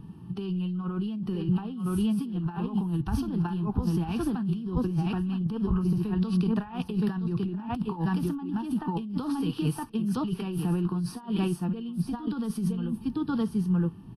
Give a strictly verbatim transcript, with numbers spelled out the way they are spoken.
en el nororiente del país. Sin embargo, con el paso del tiempo se ha expandido principalmente por los efectos que trae el cambio climático, que se manifiesta en dos ejes, explica Isabel González, del Instituto de Sismología.